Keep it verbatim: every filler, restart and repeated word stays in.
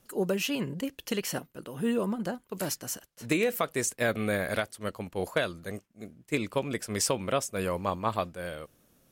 aubergine-dipp till exempel då, hur gör man det på bästa sätt? Det är faktiskt en rätt som jag kom på själv. Den tillkom liksom i somras när jag och mamma hade